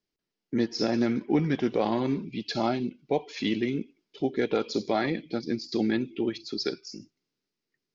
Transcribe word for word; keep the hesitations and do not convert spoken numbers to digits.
Mit seinem unmittelbaren, vitalen Bop-Feeling trug er dazu bei, das Instrument durchzusetzen.